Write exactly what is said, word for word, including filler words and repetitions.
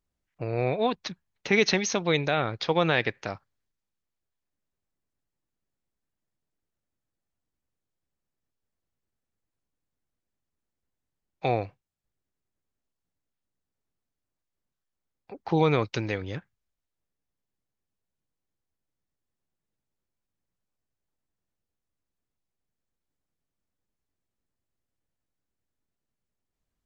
오, 오, 드- 되게 재밌어 보인다. 적어놔야겠다. 어, 어, 그거는 어떤 내용이야?